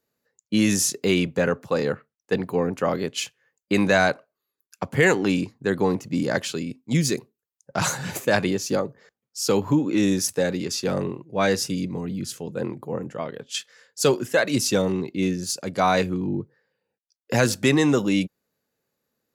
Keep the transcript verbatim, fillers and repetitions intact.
is a better player than Goran Dragic in that apparently they're going to be actually using uh, Thaddeus Young. So who is Thaddeus Young? Why is he more useful than Goran Dragic? So Thaddeus Young is a guy who has been in the league